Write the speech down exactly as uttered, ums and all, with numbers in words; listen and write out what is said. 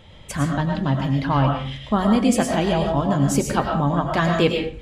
產品同埋平台，佢話呢啲實體有可能涉及網絡間諜。